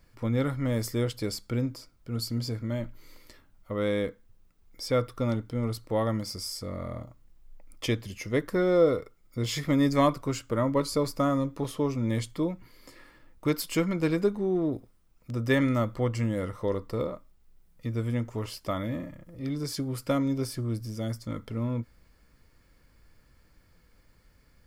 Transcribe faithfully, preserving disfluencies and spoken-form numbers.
планирахме следващия спринт, примерно си мислехме, абе, сега тук, нали, примерно, разполагаме с а, четири човека, решихме ние двамата, кой ще правим, обаче сега остане на по-сложно нещо, което се чухме дали да го дадем на по-джуниор хората и да видим какво ще стане, или да си го оставим ние да си го издизайнстваме, примерно.